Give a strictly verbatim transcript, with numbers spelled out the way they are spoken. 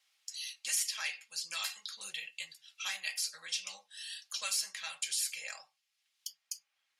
This type was not included in Hynek's original close encounters scale.